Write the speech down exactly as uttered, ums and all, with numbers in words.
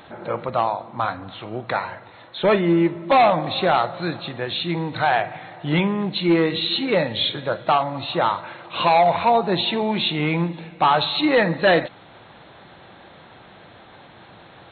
得不到满足感，所以放下自己的心态，迎接现实的当下，好好的修行，把现在